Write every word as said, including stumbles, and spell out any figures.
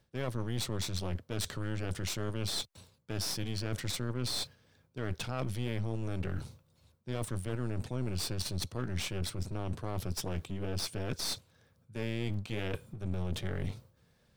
They offer resources like Best Careers After Service, Best Cities After Service. They're a top V A home lender. They offer veteran employment assistance partnerships with nonprofits like U S Vets. They get the military.